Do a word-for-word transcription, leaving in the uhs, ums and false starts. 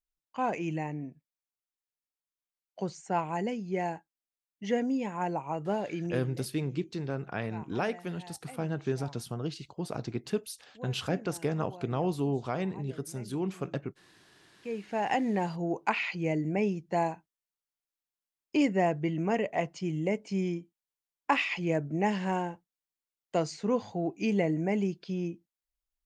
قائلا: قص علي جميع العظائم Ähm, deswegen التي gebt ihm dann ein Like, wenn euch das فعلها gefallen hat. Wenn ihr sagt, das أليشع waren richtig großartige Tipps, dann schreibt das وفيما gerne auch هو genauso يقص rein in die على Rezension von الميت Apple. كيف أنه أحيا الميت إذا بالمرأة التي أحيا ابنها تصرخ إلى الملك